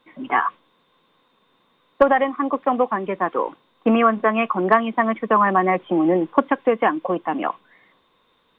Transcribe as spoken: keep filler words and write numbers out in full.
있습니다. 또 다른 한국 정보 관계자도 김 위원장의 건강 이상을 추정할 만한 징후는 포착되지 않고 있다며